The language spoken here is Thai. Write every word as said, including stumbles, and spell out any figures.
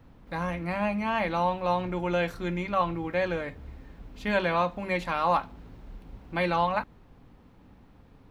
ได้ง่ายง่ายลองลองดูเลยคืนนี้ลองดูได้เลยเชื่อเลยว่าพรุ่งนี้เช้าอ่ะไม่ร้องละ